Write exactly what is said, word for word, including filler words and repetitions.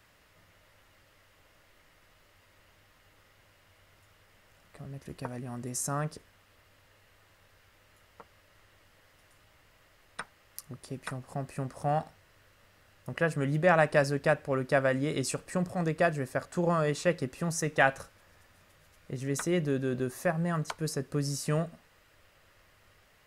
On va mettre le cavalier en D cinq. Ok, pion prend, pion prend. Donc là, je me libère la case E quatre pour le cavalier. Et sur pion prend D quatre, je vais faire tour un échec et pion C quatre. Et je vais essayer de, de, de fermer un petit peu cette position.